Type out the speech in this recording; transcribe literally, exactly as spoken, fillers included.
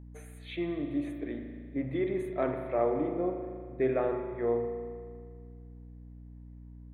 ŝin distri, li diris al fraŭlino Delanjo.